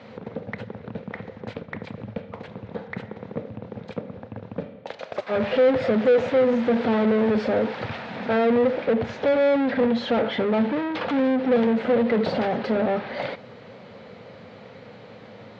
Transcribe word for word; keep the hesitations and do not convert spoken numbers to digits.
Okay, so this is the final result. Um, it's still in construction, but I think we've made a pretty good start to our